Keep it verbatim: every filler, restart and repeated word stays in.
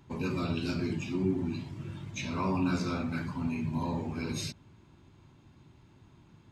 بر لب جوی چرا نظر نکنی ماه